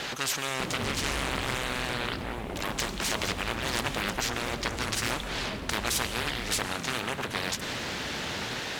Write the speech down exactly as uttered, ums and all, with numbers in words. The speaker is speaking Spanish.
Creo que es una tendencia, es una tendencia que va a seguir y que se mantiene, ¿no? Porque